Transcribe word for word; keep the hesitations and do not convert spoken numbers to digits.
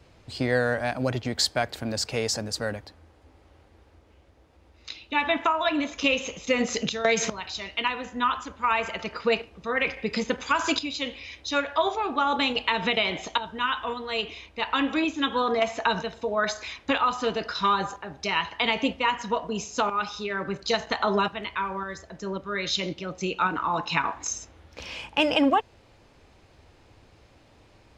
here, and what did you expect from this case and this verdict? Yeah, I've been following this case since jury selection, and I was not surprised at the quick verdict because the prosecution showed overwhelming evidence of not only the unreasonableness of the force, but also the cause of death. And I think that's what we saw here with just the eleven hours of deliberation, guilty on all counts. And, and what